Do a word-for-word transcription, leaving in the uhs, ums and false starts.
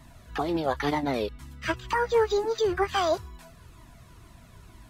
と意味わからない。初登場時にじゅうごさい。